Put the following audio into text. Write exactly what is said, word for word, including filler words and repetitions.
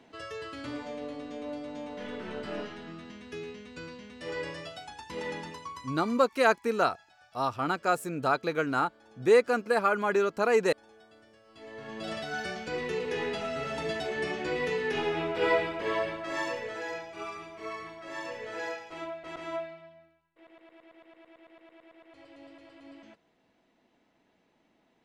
ನಂಬಕ್ಕೇ ಆಗ್ತಿಲ್ಲ! ಆ ಹಣಕಾಸಿನ್ ದಾಖ್ಲೆಗಳ್ನ ಬೇಕಂತ್ಲೇ ಹಾಳ್ಮಾಡಿರೋ ಥರ ಇದೆ!